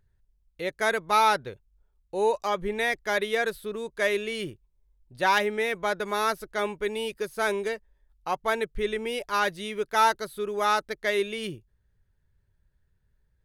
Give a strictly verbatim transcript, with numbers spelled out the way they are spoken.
एकर बाद, ओ अभिनय करियर शुरू कयलीह, जाहिमे बदमाश कंपनीक सङ्ग अपन फिल्मी आजीविकाक शुरुआत कयलीह।